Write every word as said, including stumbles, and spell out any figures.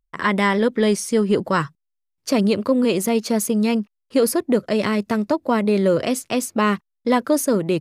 Ada Lovelace siêu hiệu quả. Trải nghiệm công nghệ dây tra sinh nhanh, hiệu suất được a i tăng tốc qua đê lờ ét ét ba là cơ sở để